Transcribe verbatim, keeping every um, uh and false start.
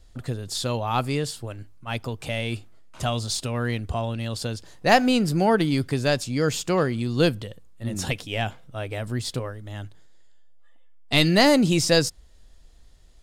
because it's so obvious when Michael Kay tells a story and Paul O'Neill says, that means more to you because that's your story. You lived it. And mm. it's like, yeah, like every story, man. And then he says,